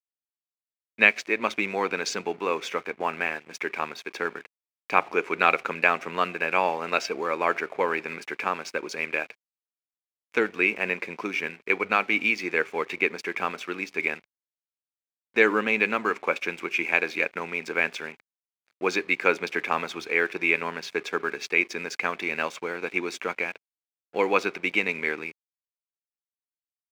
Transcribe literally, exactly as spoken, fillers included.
Next, it must be more than a simple blow struck at one man, Mister Thomas Fitzherbert. Topcliffe would not have come down from London at all unless it were a larger quarry than Mister Thomas that was aimed at. Thirdly, and in conclusion, it would not be easy, therefore, to get Mister Thomas released again. There remained a number of questions which he had as yet no means of answering. Was it because Mister Thomas was heir to the enormous Fitzherbert estates in this county and elsewhere that he was struck at? Or was it the beginning merely?